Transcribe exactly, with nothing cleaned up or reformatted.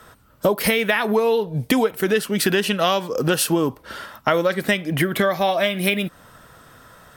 Okay, that will do it for this week's edition of The Swoop. I would like to thank Drew Turhall and Hayden